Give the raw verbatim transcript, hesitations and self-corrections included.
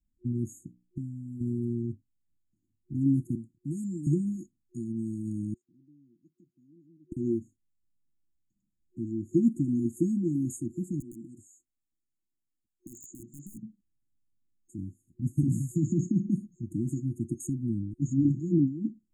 ماشي. آه، أقول لك أنا مين اللي هو يعني أكتر حيوان عنده تاريخ؟ الحوت ولا الفيل ولا السلحفاة ولا القرش؟ السلحفاة. صح. كنت واثق إنك هتكسبني. اسمه الحيوان